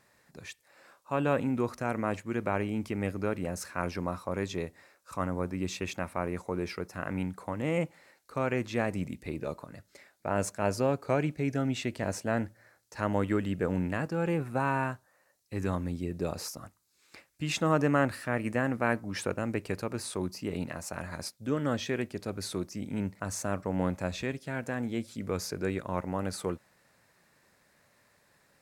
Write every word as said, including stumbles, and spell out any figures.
داشت. حالا این دختر مجبور برای اینکه مقداری از خرج و مخارج خانواده شش نفره خودش رو تأمین کنه کار جدیدی پیدا کنه و از قضا کاری پیدا میشه که اصلاً تمایلی به اون نداره و ادامه داستان. پیشنهاد من خریدن و گوش دادن به کتاب صوتی این اثر هست. دو ناشر کتاب صوتی این اثر رو منتشر کردن، یکی با صدای آرمان سلطان